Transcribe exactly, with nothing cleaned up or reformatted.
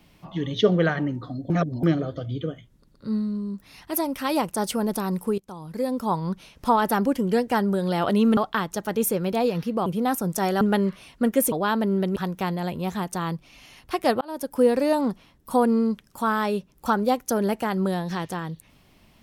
อยู่ในช่วงเวลาหนึ่งของเมืองเราตอนนี้ด้วยอืมอาจารย์คะอยากจะชวนอาจารย์คุยต่อเรื่องของพออาจารย์พูดถึงเรื่องการเมืองแล้วอันนี้มันอาจจะปฏิเสธไม่ได้อย่างที่บอกที่น่าสนใจแล้วมันมันคือสิ่งว่ามันมันพันกันอะไรอย่างเงี้ยค่ะอาจารย์ถ้าเกิดว่าเราจะคุยเรื่องคนควายความยากจนและการเมืองค่ะอาจารย์